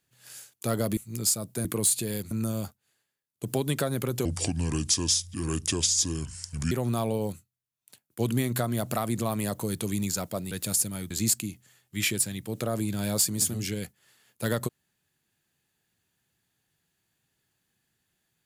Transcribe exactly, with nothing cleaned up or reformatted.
tak aby sa ten proste to podnikanie pre tie obchodné reťazce vyrovnalo podmienkami a pravidlami, ako je to v iných západných reťazce, majú zisky, vyššie ceny potravín a ja si myslím, že tak ako